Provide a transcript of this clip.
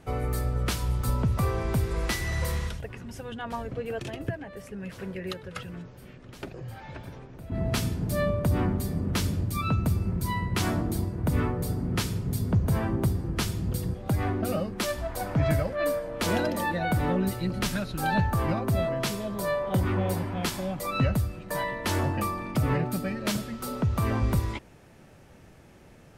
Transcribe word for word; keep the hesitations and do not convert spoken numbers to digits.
Taky jsme se možná mohli podívat na internet, jestli mají v pondělí otevřeno. Hello. Is it open? Yeah, yeah. Going into the castle, is it? Yeah. Yeah. Okay. Do we have to pay anything?